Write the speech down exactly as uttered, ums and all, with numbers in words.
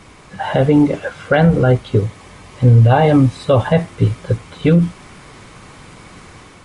having a friend like you, and I am so happy that you